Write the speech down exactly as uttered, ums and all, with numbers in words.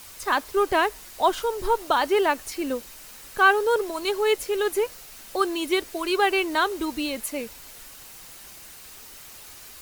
ছাত্রটার অসম্ভব বাজে লাগছিল, কারণ ওর মনে হয়েছিল যে ও নিজের পরিবারের নাম ডুবিয়েছে।